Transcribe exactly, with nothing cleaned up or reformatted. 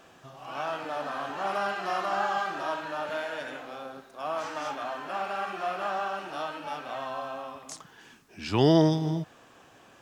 Jean